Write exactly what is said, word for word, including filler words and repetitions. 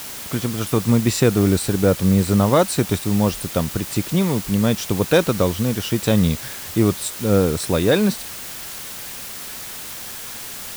Потому что вот мы беседовали с ребятами из инноваций, то есть вы можете там прийти к ним и вы понимаете, что вот это должны решить они. И вот э, с лояльностью